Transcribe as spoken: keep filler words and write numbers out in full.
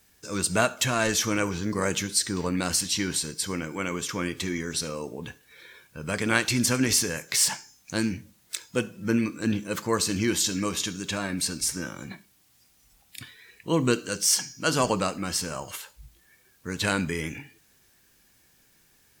I was baptized when I was in graduate school in Massachusetts when I, when I was twenty-two years old, uh, back in nineteen seventy-six, and but been, in, of course, in Houston most of the time since then. A little bit, that's, that's all about myself for the time being.